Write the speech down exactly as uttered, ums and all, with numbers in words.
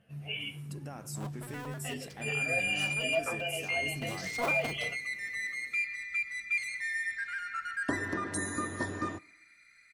Dazu befindet sich ein Anhänger im Besitz der Eisenbahn.